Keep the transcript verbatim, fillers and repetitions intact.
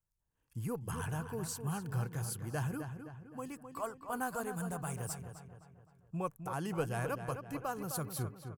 यो भाडाको स्मार्ट घरका सुविधाहरू मैले कल्पना गरे भन्दा बाहिर छन्। म ताली बजाएर बत्ती बाल्न सक्छु।